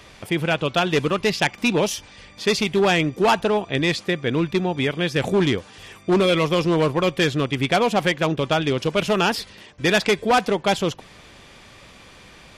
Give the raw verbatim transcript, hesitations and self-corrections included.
La cifra total de brotes activos se sitúa en cuatro en este penúltimo viernes de julio. Uno de los dos nuevos brotes notificados afecta a un total de ocho personas, de las que cuatro casos